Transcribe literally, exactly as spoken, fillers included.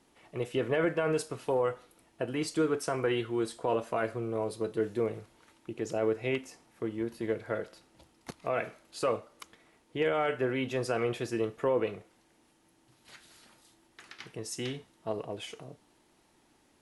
And if you've never done this before, at least do it with somebody who is qualified, who knows what they're doing, because I would hate for you to get hurt. Alright, so here are the regions I'm interested in probing. You can see, I'll, I'll, I'll